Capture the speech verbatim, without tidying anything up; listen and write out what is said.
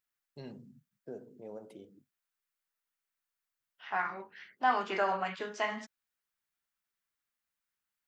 嗯，是没有问题。好，那我觉得我们就这样